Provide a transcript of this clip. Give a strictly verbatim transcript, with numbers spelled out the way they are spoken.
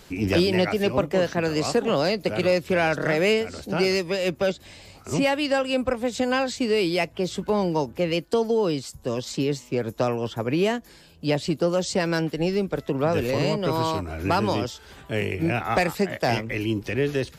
Y, de y no tiene por qué dejar de serlo, ¿eh? Te claro, quiero decir al está, revés. Claro de, de, pues, ¿no? Si ha habido alguien profesional, ha sido ella, que supongo que de todo esto, si es cierto, algo sabría, y así todo se ha mantenido imperturbable. De forma ¿eh? No, profesional. Vamos, decir, eh, perfecta. A, a, el interés de